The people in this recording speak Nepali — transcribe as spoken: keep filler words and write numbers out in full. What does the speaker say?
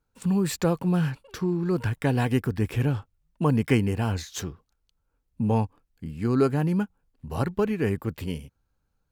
आफ्नो स्टकमा ठुलो धक्का लागेको देखेर म निकै निराश छु। म यो लगानीमा भर परिरहेको थिएँ।